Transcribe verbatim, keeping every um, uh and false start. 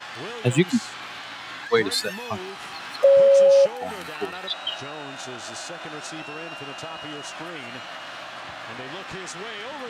As you can wait a second. Puts his shoulder down out of Jones is the second receiver in for the top of your screen. And they look his way over